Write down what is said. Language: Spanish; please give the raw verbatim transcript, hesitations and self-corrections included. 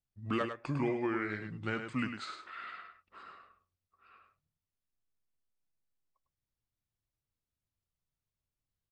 Black Clover en Netflix.